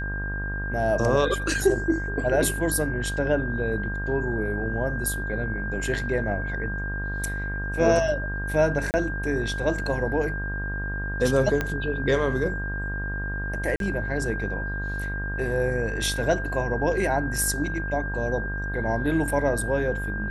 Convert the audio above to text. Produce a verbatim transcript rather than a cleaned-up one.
ما ما اه. لقاش فرصة. ما لقاش فرصة انه يشتغل دكتور و- ومهندس وكلام من ده وشيخ جامع والحاجات دي. ف اه. فدخلت اشتغلت كهربائي. ايه ده، ما اشتغلت كانش شيخ جامع بجد؟ تقريبا حاجة زي كده. اه اه، اشتغلت كهربائي عند السويدي بتاع الكهرباء، كانوا عاملين له فرع صغير في